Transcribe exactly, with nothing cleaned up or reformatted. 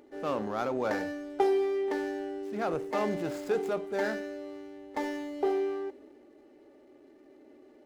thumb right away. See how the thumb just sits up there?